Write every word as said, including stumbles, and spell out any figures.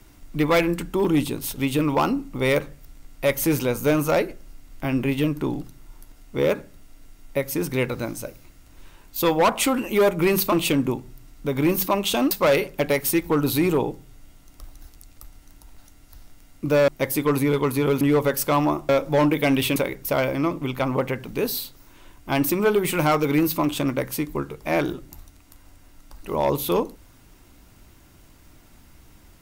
divide into two regions, region one where x is less than xi and region two where x is greater than xi. So what should your Green's function do? The Green's function by at x equal to zero, the x equal to zero equal to zero is u of x comma uh, boundary condition, you know, will convert it to this. And similarly we should have the Green's function at x equal to L to also